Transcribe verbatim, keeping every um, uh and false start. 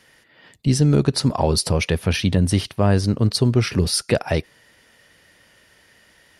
Diese möge zum Austausch der verschiedenen Sichtweisen und zum Beschluss geeignet